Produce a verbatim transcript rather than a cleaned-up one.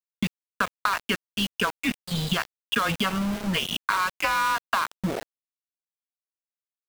十八日至九月二日，在印尼雅加達和